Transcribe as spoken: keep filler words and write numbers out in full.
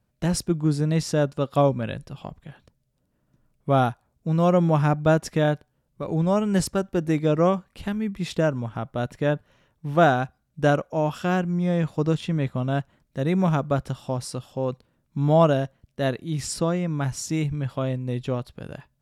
دست به گزینش زد و قومر انتخاب کرد و اونا رو محبت کرد و اونا رو نسبت به دیگرها کمی بیشتر محبت کرد و در آخر میای خدا چی میکنه؟ در این محبت خاص خود ما را در عیسی مسیح میخواد نجات بده.